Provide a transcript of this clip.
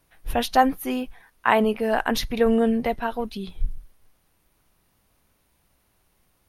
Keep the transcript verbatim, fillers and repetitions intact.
Verstand sie einige Anspielungen der Parodie.